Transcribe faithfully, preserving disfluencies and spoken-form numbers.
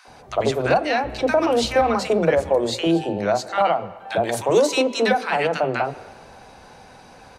Tapi sebenarnya kita manusia masih berevolusi hingga sekarang. Dan evolusi tidak hanya tentang